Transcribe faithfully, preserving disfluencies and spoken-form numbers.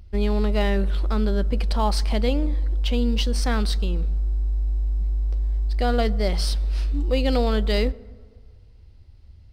And you want to go under the pick a task heading, change the sound scheme. Let's go load this. What you're going to want to do